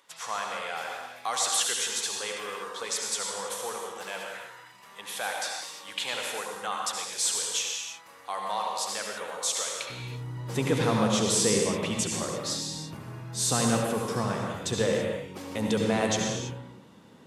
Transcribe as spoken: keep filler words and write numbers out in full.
Prime A I. Our subscriptions to laborer replacements are more affordable than ever. In fact, you can't afford not to make the switch. Our models never go on strike. Think of how much you'll save on pizza parties. Sign up for Prime today and imagine